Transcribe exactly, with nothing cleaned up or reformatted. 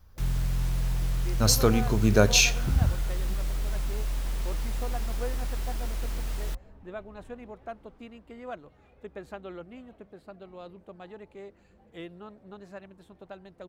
Na stoliku widać de vacunación y por tanto tienen que llevarlo. Estoy pensando en los niños, estoy pensando en los adultos mayores que eh, no, no necesariamente son totalmente